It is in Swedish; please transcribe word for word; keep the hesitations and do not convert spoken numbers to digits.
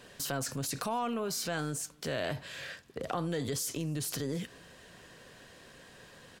svensk musikal och svensk eh, nöjesindustri.